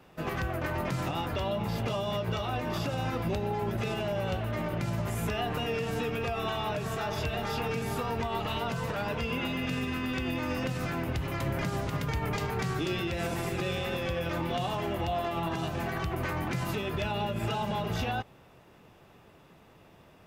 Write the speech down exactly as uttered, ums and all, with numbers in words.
О том, что дальше будет с этой землей, сошедшей с ума от крови. И если молва тебя замолчать,